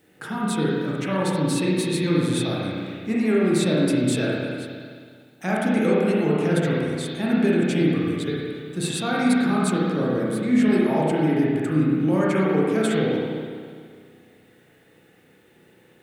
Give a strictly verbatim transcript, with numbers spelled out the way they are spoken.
Concert of Charleston Saint Cecilia Society in the early seventeen seventies. After the opening orchestral piece and a bit of chamber music, the Society's concert programs usually alternated between larger orchestral